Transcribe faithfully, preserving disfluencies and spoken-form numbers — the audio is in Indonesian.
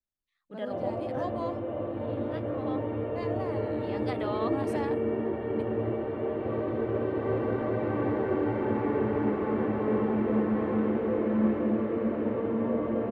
Udah Baru roboh jadi kan? roboh. Iya enggak dong. Iya enggak Lalah, dong. masa